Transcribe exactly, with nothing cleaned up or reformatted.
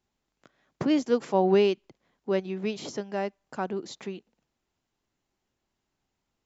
please look for Wade when you reach Sungei Kadut Street